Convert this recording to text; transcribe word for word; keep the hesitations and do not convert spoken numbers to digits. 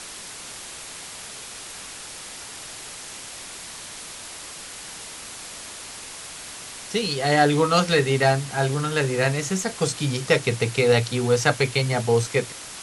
Sí, hay algunos le dirán, algunos le dirán, es esa cosquillita que te queda aquí o esa pequeña voz que